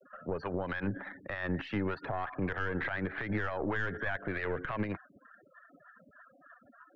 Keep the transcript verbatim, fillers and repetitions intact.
was a woman, and she was talking to her and trying to figure out where exactly they were coming